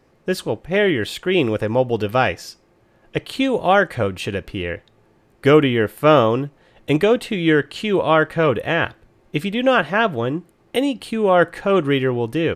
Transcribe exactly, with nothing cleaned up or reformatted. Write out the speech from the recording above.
This will pair your screen with a mobile device. A Q R code should appear. Go to your phone and go to your Q R code app. If you do not have one, any Q R code reader will do.